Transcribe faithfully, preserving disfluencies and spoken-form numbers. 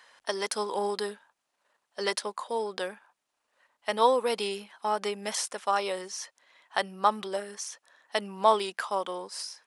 a little older, a little colder, and already are they mystifiers, and mumblers, and mollycoddles,